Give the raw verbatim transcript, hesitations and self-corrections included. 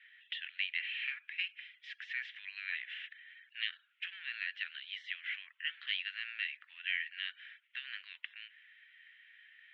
to lead a happy, successful life。那中文来讲呢，意思就是说，任何一个在美国的人呢，都能够通。